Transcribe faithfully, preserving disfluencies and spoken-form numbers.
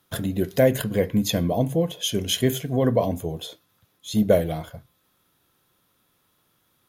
Vragen die door tijdgebrek niet zijn beantwoord, zullen schriftelijk worden beantwoord. Zie bijlage.